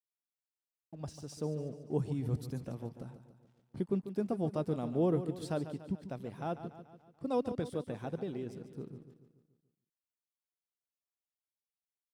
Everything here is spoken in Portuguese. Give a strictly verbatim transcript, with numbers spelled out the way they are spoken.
uma sensação horrível tu tentar voltar. Porque quando tu tenta voltar teu namoro, que tu sabe que tu que estava errado, quando a outra pessoa está errada, beleza. Tu...